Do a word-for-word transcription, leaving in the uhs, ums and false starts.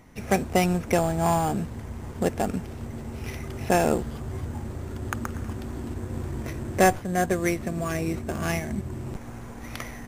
different things going on with them. So that's another reason why I use the iron.